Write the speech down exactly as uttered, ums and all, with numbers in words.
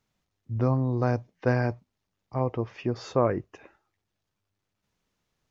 Don't let that out of your sight.